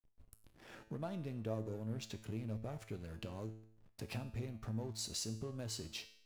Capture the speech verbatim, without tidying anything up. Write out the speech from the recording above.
Reminding dog owners to clean up after their dog, the campaign promotes a simple message: